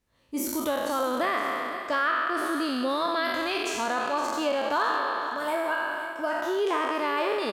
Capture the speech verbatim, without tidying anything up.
Scooter चलाउँदा कागको सुली म माथि नै छर पस्टिएर त मलाई वाकवाकी लागेर आयो नि।